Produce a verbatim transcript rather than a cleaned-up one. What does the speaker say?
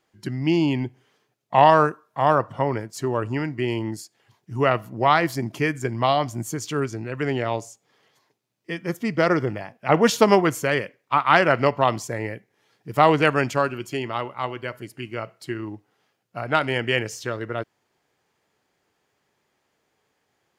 demean our our opponents, who are human beings, who have wives and kids and moms and sisters and everything else. It, let's be better than that. I wish someone would say it. I, I'd have no problem saying it. If I was ever in charge of a team, I, I would definitely speak up to, uh, not in the N B A necessarily, but I